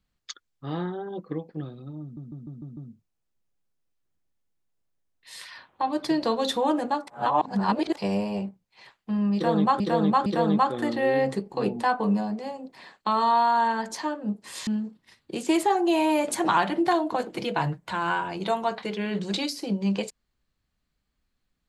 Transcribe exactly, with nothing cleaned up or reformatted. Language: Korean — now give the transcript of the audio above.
아, 그렇구나. 아무튼 너무 좋은 음악 나오면 돼. 음, 이런 그러니, 음악, 이런 그러니, 음악, 이런 음악들을 그러니까는, 듣고 어, 있다 보면은, 아, 참, 음, 이 세상에 참 아름다운 것들이 많다. 이런 것들을 누릴 수 있는 게